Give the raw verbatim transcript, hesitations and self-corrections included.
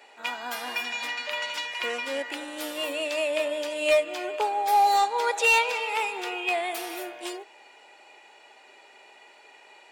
可怜不见人